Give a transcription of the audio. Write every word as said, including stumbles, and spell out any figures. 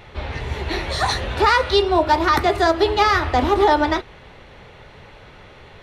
ถ้ากินหมูกระทะจะเจอปิ้งย่างแต่ถ้าเธอมานั่ง